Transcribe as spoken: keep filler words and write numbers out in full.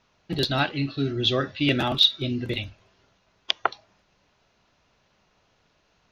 The plan does not include resort fee amounts in the bidding.